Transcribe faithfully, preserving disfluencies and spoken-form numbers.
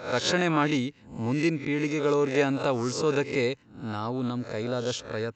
ರಕ್ಷಣೆ ಮಾಡಿ ಮುಂದಿನ ಪೀಳಿಗೆಗಳವ್ರಿಗೆ ಅಂತ ಉಳಿಸೋದಕ್ಕೆ ನಾವು ನಮ್ಮ ಕೈಲಾದಷ್ಟು ಪ್ರಯತ್ನ